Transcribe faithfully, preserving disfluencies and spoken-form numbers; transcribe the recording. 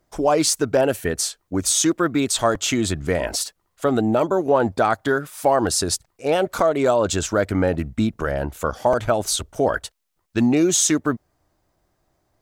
twice the benefits with SuperBeets Heart Chews Advanced. From the number one doctor, pharmacist, and cardiologist recommended beet brand for heart health support, the new Super